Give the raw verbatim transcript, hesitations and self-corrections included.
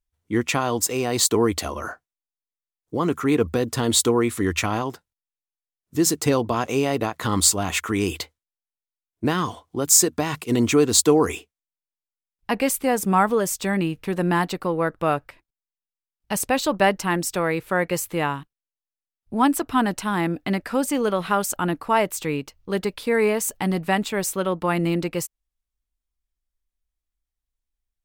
Your child's A I storyteller. Want to create a bedtime story for your child? Visit talebot A I dot com slash create. Now, let's sit back and enjoy the story. Agastya's Marvelous Journey Through the Magical Workbook. A special bedtime story for Agastya. Once upon a time, in a cozy little house on a quiet street, lived a curious and adventurous little boy named Agastya.